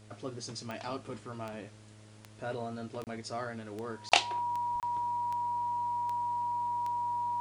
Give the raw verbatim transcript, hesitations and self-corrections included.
I plug this into my output for my pedal and then plug my guitar in and it works.